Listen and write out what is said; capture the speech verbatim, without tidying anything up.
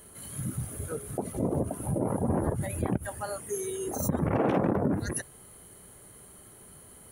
Pengen kapal di